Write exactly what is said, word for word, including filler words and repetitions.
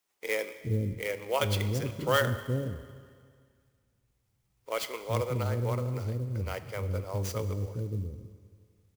in, in watchings and prayer. Watchman, water the night, water the night, the night cometh and also the morning.